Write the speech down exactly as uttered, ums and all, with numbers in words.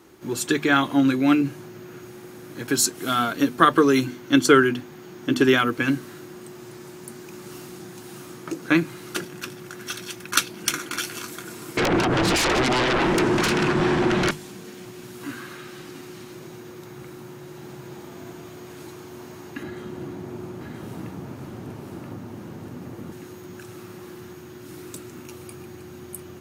will stick out only one if it's uh, properly inserted into the outer pin. Okay.